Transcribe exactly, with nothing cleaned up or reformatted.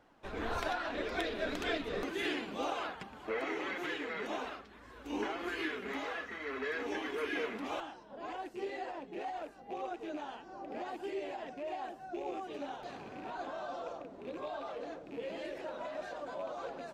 Россия без Путина! Россия без Путина!